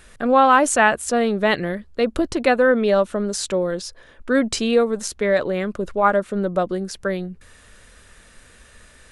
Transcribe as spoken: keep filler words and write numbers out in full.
And while I sat studying Ventnor, they put together a meal from the stores, brewed tea over the spirit lamp with water from the bubbling spring.